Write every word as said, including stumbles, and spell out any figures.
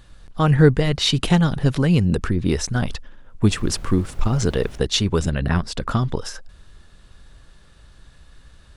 On her bed she cannot have lain the previous night, which was proof positive that she was an announced accomplice.